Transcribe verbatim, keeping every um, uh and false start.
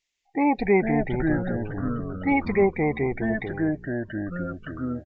Do do do do do do do do do do do do do do do.